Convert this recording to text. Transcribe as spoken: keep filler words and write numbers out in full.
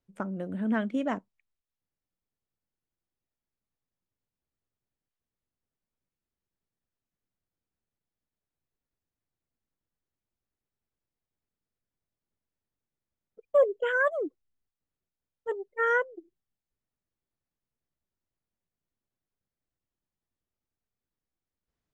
ฝั่งหนึ่งทั้งๆที่แบบเหมือนกันเหมือนกัน